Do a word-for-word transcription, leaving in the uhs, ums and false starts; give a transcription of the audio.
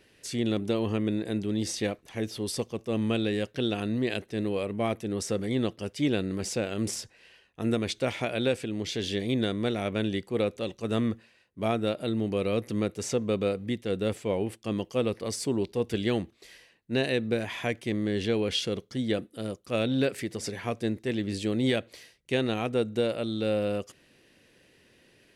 نبدأها من أندونيسيا، حيث سقط ما لا يقل عن مئة وأربعة وسبعين قتيلا مساء أمس عندما اجتاح آلاف المشجعين ملعبا لكرة القدم بعد المباراة، ما تسبب بتدافع وفق ما قالت السلطات اليوم. نائب حاكم جاوا الشرقية قال في تصريحات تلفزيونية كان عدد